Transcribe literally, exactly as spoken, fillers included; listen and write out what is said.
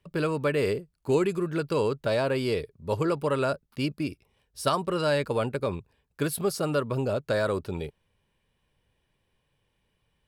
పిలవబడే కోడిగ్రుడ్లతో తయారయ్యే బహుళ పొరల, తీపి సాంప్రదాయక వంటకం క్రిస్మస్ సందర్భంగా తయారవుతుంది.